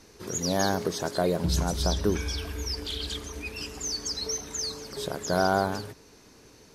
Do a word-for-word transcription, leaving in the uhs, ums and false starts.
Tentunya pusaka yang sangat syahdu, pusaka